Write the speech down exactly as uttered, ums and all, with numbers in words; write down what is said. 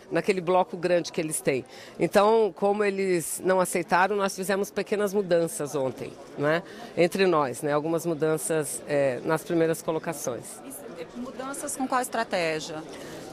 naquele bloco grande que eles têm. Então, como eles não aceitaram, nós fizemos pequenas mudanças ontem, né? Entre nós, né? Algumas mudanças é, nas primeiras colocações. Mudanças com qual estratégia?